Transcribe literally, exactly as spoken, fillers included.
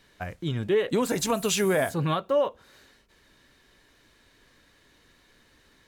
はい、犬でよんさい一番年上。その後